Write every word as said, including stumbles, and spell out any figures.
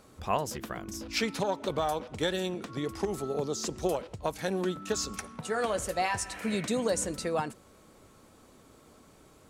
policy friends. She talked about getting the approval or the support of Henry Kissinger. Journalists have asked who you do listen to on